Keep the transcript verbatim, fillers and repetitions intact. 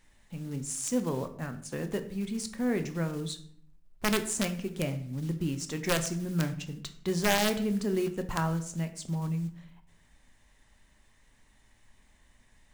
Only Sybil answered that Beauty's courage rose, but it sank again when the beast, addressing the merchant, desired him to leave the palace next morning